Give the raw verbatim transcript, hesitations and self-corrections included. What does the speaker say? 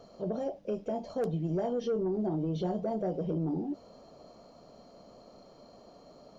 L'arbre est introduit largement dans les jardins d'agrément.